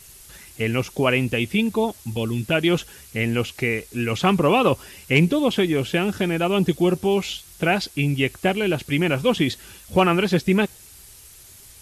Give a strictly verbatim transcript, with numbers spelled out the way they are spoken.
en los cuarenta y cinco voluntarios en los que los han probado. En todos ellos se han generado anticuerpos tras inyectarle las primeras dosis. Juan Andrés estima